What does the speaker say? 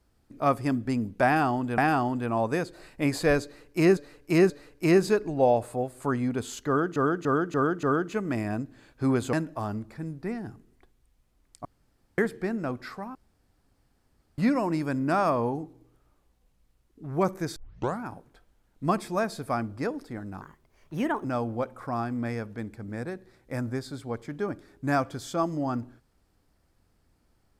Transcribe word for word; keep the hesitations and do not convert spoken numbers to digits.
of him being bound and bound and all this. And he says, is, is, is it lawful for you to scourge, urge, urge, urge, urge a man who is an uncondemned? There's been no trial. You don't even know what this is about, much less if I'm guilty or not. You don't know what crime may have been committed, and this is what you're doing. Now, to someone